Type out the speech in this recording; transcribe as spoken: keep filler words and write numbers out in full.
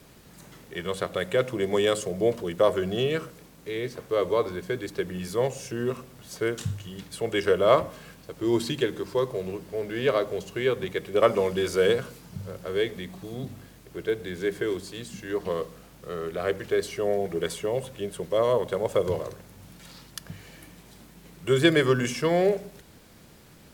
Et dans certains cas, tous les moyens sont bons pour y parvenir, et ça peut avoir des effets déstabilisants sur ceux qui sont déjà là. Ça peut aussi quelquefois conduire à construire des cathédrales dans le désert, avec des coûts et peut-être des effets aussi sur euh, la réputation de la science qui ne sont pas entièrement favorables. Deuxième évolution,